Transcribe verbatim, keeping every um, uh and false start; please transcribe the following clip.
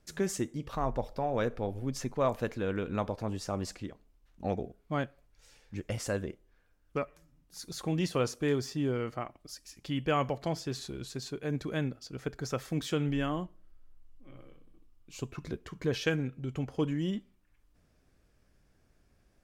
Est-ce que c'est hyper important ouais, pour vous? C'est quoi en fait le, le, l'importance du service client, en gros? Ouais. Du S A V. Bah, ce qu'on dit sur l'aspect aussi, euh, ce qui est hyper important, c'est ce, c'est ce end-to-end. C'est le fait que ça fonctionne bien euh, sur toute la, toute la chaîne de ton produit.